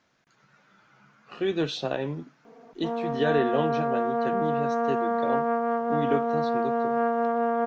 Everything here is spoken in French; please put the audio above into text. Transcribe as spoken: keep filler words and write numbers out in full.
Rüdelsheim étudia les langues germaniques à l'université de Gand où il obtint son doctorat.